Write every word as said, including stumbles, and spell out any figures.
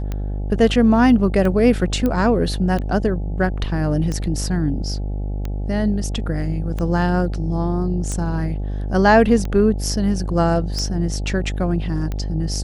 but that your mind will get away for two hours from that other reptile and his concerns." Then Mister Gray, with a loud, long sigh, allowed his boots and his gloves and his church-going hat and his